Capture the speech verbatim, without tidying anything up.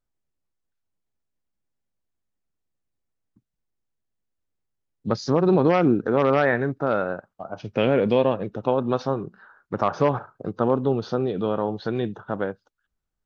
بس برضه موضوع الإدارة ده يعني أنت عشان تغير إدارة أنت تقعد مثلا بتاع شهر، أنت برضه مستني إدارة ومستني انتخابات.